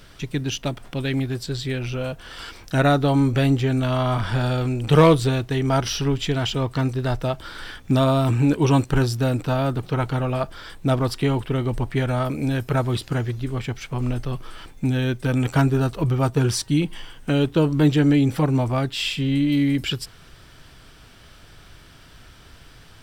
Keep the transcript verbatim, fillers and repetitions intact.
Kiedy sztab podejmie decyzję, że Radom będzie na drodze tej marszrucie naszego kandydata na urząd prezydenta, doktora Karola Nawrockiego, którego popiera Prawo i Sprawiedliwość, a przypomnę, to ten kandydat obywatelski, to będziemy informować i przedstawiać.